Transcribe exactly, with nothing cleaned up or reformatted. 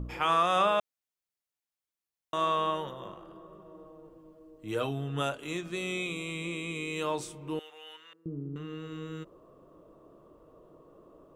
يومئذ يصدر